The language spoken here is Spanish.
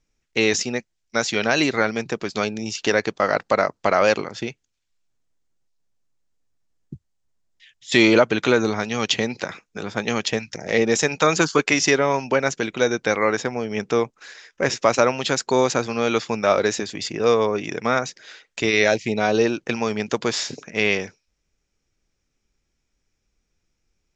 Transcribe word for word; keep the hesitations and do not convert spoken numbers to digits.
eh, cine nacional y realmente pues no hay ni siquiera que pagar para, para verlo, ¿sí? Sí, la película es de los años ochenta, de los años ochenta. En ese entonces fue que hicieron buenas películas de terror, ese movimiento, pues pasaron muchas cosas, uno de los fundadores se suicidó y demás, que al final el, el movimiento pues, eh,